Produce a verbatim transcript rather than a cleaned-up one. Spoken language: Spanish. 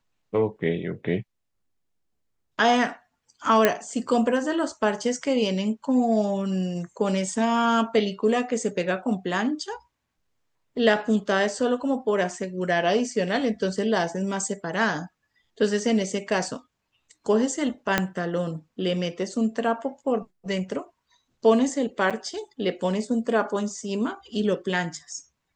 Ok, ok. Ah, ahora, si compras de los parches que vienen con, con esa película que se pega con plancha, la puntada es solo como por asegurar adicional, entonces la haces más separada. Entonces, en ese caso, coges el pantalón, le metes un trapo por dentro, pones el parche, le pones un trapo encima y lo planchas.